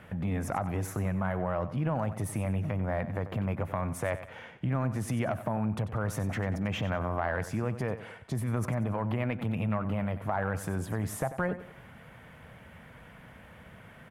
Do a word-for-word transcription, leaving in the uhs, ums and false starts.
is obviously in my world. You don't like to see anything that, that can make a phone sick. You don't like to see a phone-to-person transmission of a virus. You like to, to see those kind of organic and inorganic viruses very separate